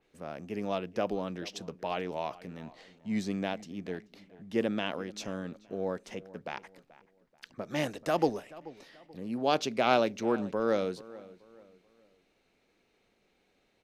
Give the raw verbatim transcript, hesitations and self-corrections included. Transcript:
uh, getting a lot of double unders to the body lock, and then using that to either get a mat return or take the back. But man, the double leg, you know, you watch a guy like Jordan Burroughs,